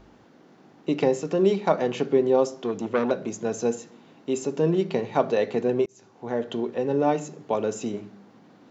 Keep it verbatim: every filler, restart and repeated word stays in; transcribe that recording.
It can certainly help entrepreneurs to develop businesses. It certainly can help the academics who have to analyse policy.